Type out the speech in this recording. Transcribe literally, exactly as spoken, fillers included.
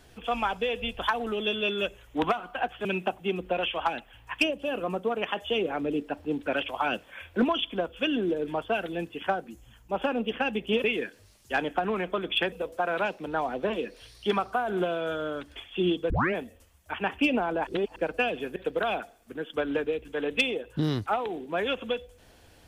فما عباد تحاولوا لل... وضغط اكثر من تقديم الترشحات، حكايه فارغه ما توري حتى شيء عمليه تقديم الترشحات. المشكله في المسار الانتخابي، مسار انتخابي كيريه، يعني قانون يقول لك شهاده بقرارات من نوع هذايا، كما قال سي بدوان احنا حكينا على حكايه كرتاج هذاك براه بالنسبه للاداءات البلديه او ما يثبت